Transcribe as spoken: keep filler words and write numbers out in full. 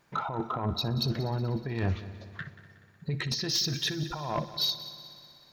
Whole content of Wine or Beer. It consists of two parts.